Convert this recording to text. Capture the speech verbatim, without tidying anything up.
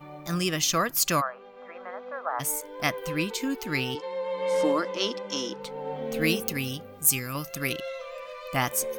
and leave a short story, three minutes or less, at three two three, four eight eight, three three zero three. That's